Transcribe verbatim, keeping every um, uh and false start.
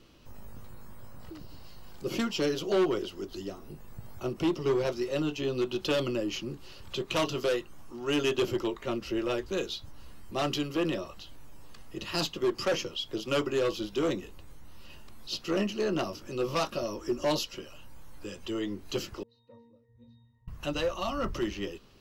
The future is always with the young, and people who have the energy and the determination to cultivate really difficult country like this, mountain vineyards. It has to be precious because nobody else is doing it. Strangely enough, in the Wachau in Austria, they're doing difficult stuff like this, and they are appreciated.